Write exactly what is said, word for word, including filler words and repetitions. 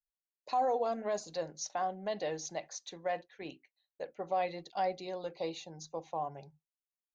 Parowan residents found meadows next to Red Creek that provided ideal locations for farming.